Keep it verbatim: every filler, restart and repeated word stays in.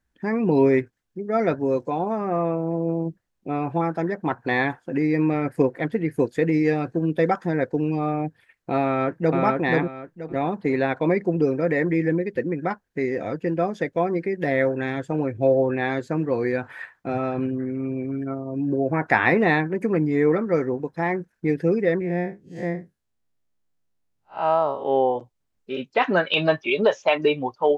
Tháng mười lúc đó là vừa có ờ, ờ, hoa tam giác mạch nè, đi em ờ, phượt, em thích đi phượt sẽ đi ờ, cung Tây Bắc hay là cung ờ, ờ, Đông Bắc ờ, nè. Đông Đông đó thì là có mấy cung đường đó để em đi lên mấy cái tỉnh miền Bắc, thì ở trên đó sẽ có những cái đèo nè, xong rồi hồ nè, xong rồi ờ, ờ, mùa hoa cải nè, nói chung là nhiều lắm, rồi ruộng bậc thang, nhiều thứ để em đi. Ờ, ồ, thì chắc nên em nên chuyển lịch sang đi mùa thu